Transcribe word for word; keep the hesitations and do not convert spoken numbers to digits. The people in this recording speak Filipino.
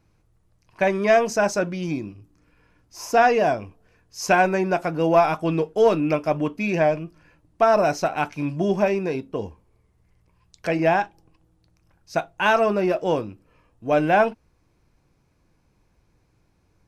Kanyang sasabihin, sayang, sana'y nakagawa ako noon ng kabutihan para sa aking buhay na ito. Kaya, sa araw na yaon, walang